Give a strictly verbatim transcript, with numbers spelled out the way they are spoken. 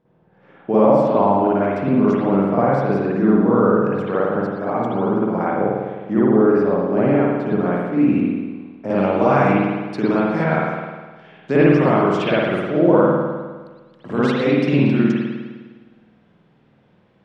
Well, Psalm one nineteen, verse one and five says that your word, that's reference God's word in the Bible, your word is a lamp to my feet and a light to my path. Then in Proverbs chapter four, verse eighteen through